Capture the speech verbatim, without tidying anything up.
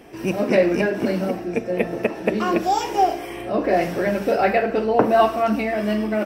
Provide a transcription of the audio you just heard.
Okay, we gotta clean up this thing. I did it. Okay, we're gonna put. I gotta put a little milk on here, and then we're gonna.